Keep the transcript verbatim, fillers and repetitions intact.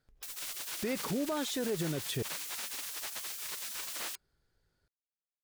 તે ખૂબ આશ્ચર્યજનક છે.